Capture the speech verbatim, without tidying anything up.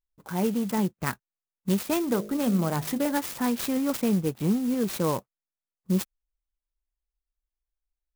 返り咲いた。にせんろくねんもラスベガス最終予選で準優勝。